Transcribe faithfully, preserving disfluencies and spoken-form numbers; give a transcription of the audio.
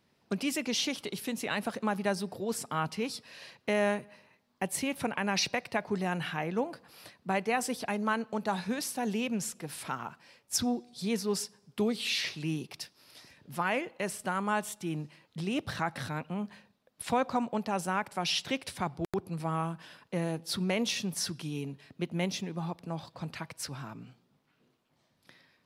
Und diese Geschichte, ich finde sie einfach immer wieder so großartig, äh, erzählt von einer spektakulären Heilung, bei der sich ein Mann unter höchster Lebensgefahr zu Jesus durchschlägt, weil es damals den Leprakranken vollkommen untersagt war, strikt verboten war, äh, zu Menschen zu gehen, mit Menschen überhaupt noch Kontakt zu haben.